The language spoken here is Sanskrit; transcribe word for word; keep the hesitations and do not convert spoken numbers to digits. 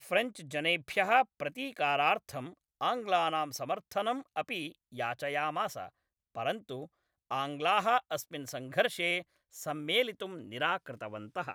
फ्रेञ्च् जनेभ्यः प्रतीकारार्थम् आङ्ग्लानां समर्थनम् अपि याचयामास, परन्तु आङ्ग्लाः अस्मिन् सङ्घर्षे सम्मेलितुं निराकृतवन्तः।